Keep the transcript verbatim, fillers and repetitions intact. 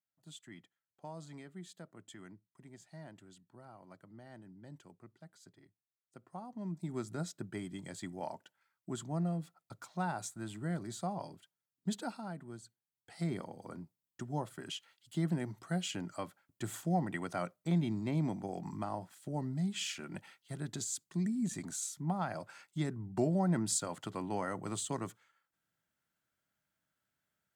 the street, pausing every step or two and putting his hand to his brow like a man in mental perplexity. The problem he was thus debating as he walked was one of a class that is rarely solved. Mister Hyde was pale and dwarfish. He gave an impression of deformity without any nameable malformation. He had a displeasing smile. He had borne himself to the lawyer with a sort of